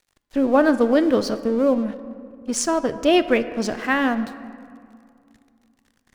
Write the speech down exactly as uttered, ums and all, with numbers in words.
Through one of the windows of the room, he saw that daybreak was at hand.